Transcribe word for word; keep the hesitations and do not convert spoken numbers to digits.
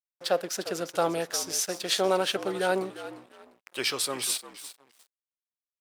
začátek se tě zeptám, jak jsi se těšil na naše povídání? Těšil jsem se.